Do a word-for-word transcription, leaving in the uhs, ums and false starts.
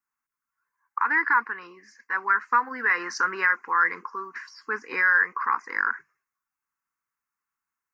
Other companies that were formerly based on the airport include Swissair and Crossair.